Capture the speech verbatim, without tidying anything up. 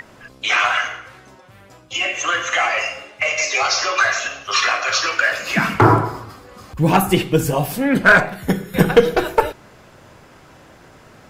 Ja, jetzt wird's geil. Ey, du hast Lukas, du schlapperst Lukas, ja. Du hast dich besoffen?